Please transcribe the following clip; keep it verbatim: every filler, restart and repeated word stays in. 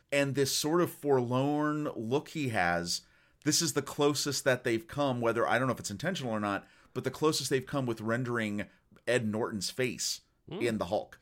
and this sort of forlorn look he has, this is the closest that they've come, whether, I don't know if it's intentional or not, but the closest they've come with rendering Ed Norton's face mm. in the Hulk.